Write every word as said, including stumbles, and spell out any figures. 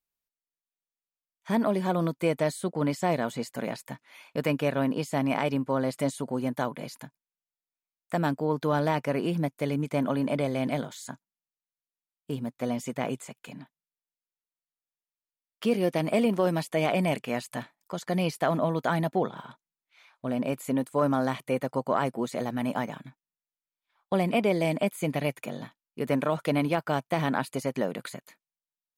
Hän oli halunnut tietää sukuni sairaushistoriasta, joten kerroin isän ja äidin puoleisten sukujen taudeista. Tämän kuultuaan lääkäri ihmetteli, miten olin edelleen elossa. Ihmettelen sitä itsekin. Kirjoitan elinvoimasta ja energiasta, koska niistä on ollut aina pulaa. Olen etsinyt voimanlähteitä koko aikuiselämäni ajan. Olen edelleen etsintäretkellä, joten rohkenen jakaa tähän astiset löydökset.